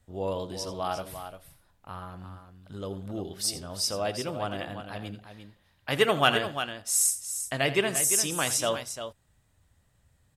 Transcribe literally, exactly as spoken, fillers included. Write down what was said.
world is a lot of um, lone wolves, you know. So I didn't want to. And I mean, I mean, I didn't want to, and I didn't see myself